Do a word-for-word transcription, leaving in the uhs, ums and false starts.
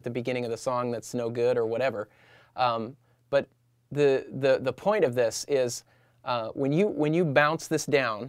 at the beginning of the song that's no good or whatever. Um, but the, the, the point of this is uh, when you, when you bounce this down,